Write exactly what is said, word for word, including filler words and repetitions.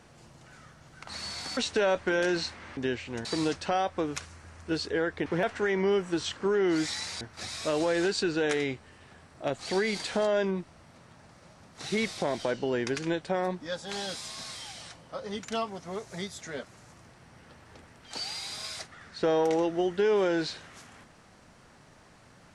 First step is conditioner. From the top of this air conditioner, we have to remove the screws. By the way, this is a a three ton heat pump, I believe, isn't it, Tom? Yes, it is. A heat pump with heat strip. So what we'll do is